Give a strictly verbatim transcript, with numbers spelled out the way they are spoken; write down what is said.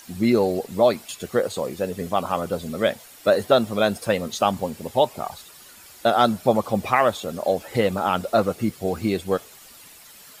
real right to criticise anything Van Hammer does in the ring, but it's done from an entertainment standpoint for the podcast, and from a comparison of him and other people he has worked